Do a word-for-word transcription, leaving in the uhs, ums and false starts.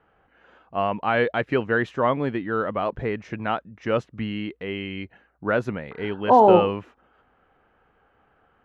Um, I, I feel very strongly that your About page should not just be a resume, a list oh. of